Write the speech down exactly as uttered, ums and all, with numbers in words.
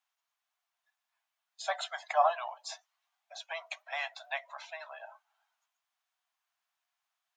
Sex with gynoids has been compared to necrophilia.